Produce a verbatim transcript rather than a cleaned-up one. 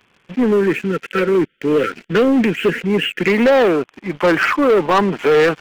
Двинулись на второй план. На улицах не стреляют, и большое вам за это.